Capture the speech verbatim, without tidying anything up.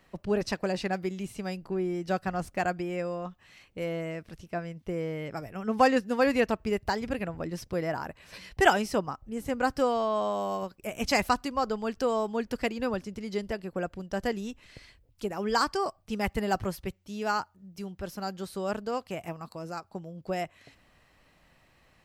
Oppure c'è quella scena bellissima in cui giocano a Scarabeo, eh, praticamente, vabbè, non, non, voglio, non voglio dire troppi dettagli perché non voglio spoilerare, però insomma mi è sembrato, eh, cioè è fatto in modo molto, molto carino e molto intelligente anche quella puntata lì, che da un lato ti mette nella prospettiva di un personaggio sordo, che è una cosa comunque